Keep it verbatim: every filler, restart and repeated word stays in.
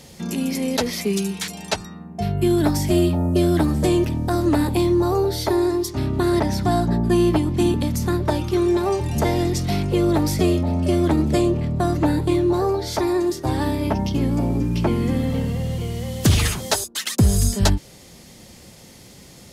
Easy to see. You don't see, you don't think of my emotions. Might as well leave you be, it's not like you notice. You don't see, you don't think of my emotions like you care.